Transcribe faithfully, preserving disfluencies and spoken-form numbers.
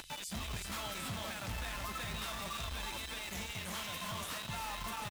It's always known. Matter of fact, they love, love it.